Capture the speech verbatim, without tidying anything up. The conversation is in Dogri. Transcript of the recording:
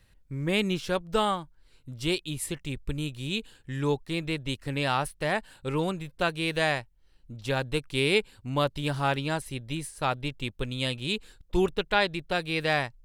में निशब्द आं जे इस टिप्पनी गी लोकें दे दिक्खने आस्तै रौह्‌न दित्ता गेदा ऐ, जद् के मतियां हारियां सिद्धी-सादी टिप्पणियें गी तुर्त हटाई दित्ता गेदा ऐ।